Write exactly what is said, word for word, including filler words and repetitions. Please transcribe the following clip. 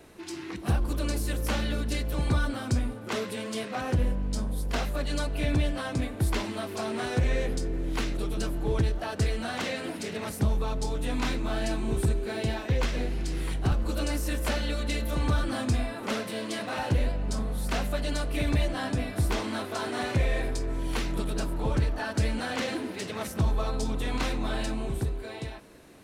Окутаны сердца людей туманами, вроде не болит, но став одинокими нами, словно фонари. Кто туда вколет адреналин, видимо снова будем мы, моя музыка, я и ты. Окутаны сердца людей туманами, вроде не болит, но став одинокими нами, словно фонари. Кто туда вколет адреналин, видимо снова будем мы, моя музыка.